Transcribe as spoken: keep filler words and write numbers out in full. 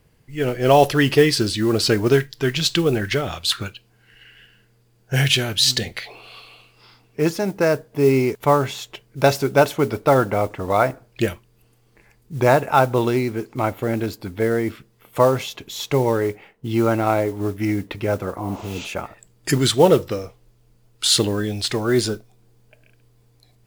you know, in all three cases, you want to say, well, they're they're just doing their jobs, but their jobs stink. Isn't that the first? That's the, that's with the third doctor, right? Yeah. That, I believe, my friend, is the very first story you and I reviewed together on Bloodshot. It was one of the Silurian stories that